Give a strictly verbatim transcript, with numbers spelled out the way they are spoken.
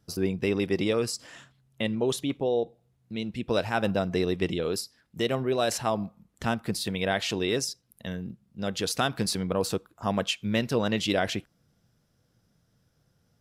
doing daily videos. And most people, I mean, people that haven't done daily videos, they don't realize how time consuming it actually is. And not just time consuming, but also how much mental energy it actually